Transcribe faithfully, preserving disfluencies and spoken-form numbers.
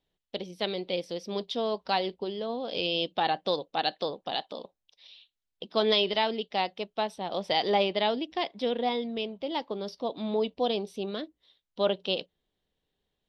Precisamente eso, es mucho cálculo eh, para todo, para todo, para todo. Con la hidráulica, ¿qué pasa? O sea, la hidráulica yo realmente la conozco muy por encima porque